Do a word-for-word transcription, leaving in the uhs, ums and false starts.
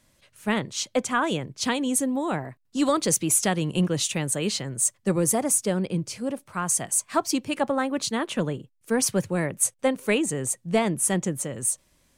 French, Italian, Chinese, and more. You won't just be studying English translations. The Rosetta Stone intuitive process helps you pick up a language naturally, first with words, then phrases, then sentences.